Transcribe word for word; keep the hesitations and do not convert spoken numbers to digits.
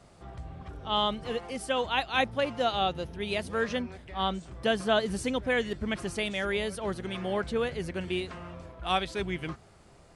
Um, so I, I played the uh, the three D S version. Um, does uh, is the single player pretty much the same areas, or is there going to be more to it? Is it going to be? Obviously, we've